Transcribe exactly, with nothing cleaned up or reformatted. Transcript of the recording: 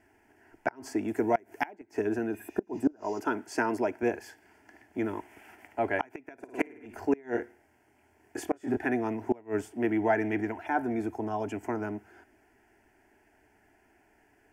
bouncy. You could write adjectives, and if people do that all the time. Sounds like this, you know. Okay. I think that's okay to be clear, especially depending on whoever's maybe writing. Maybe they don't have the musical knowledge in front of them.